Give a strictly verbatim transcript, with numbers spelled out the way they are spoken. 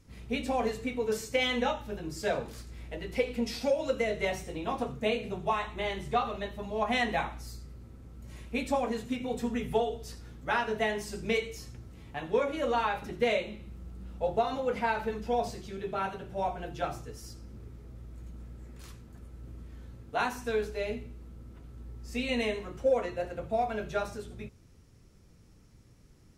He taught his people to stand up for themselves and to take control of their destiny, not to beg the white man's government for more handouts. He taught his people to revolt rather than submit. And were he alive today, Obama would have him prosecuted by the Department of Justice. Last Thursday, C N N reported that the Department of Justice will be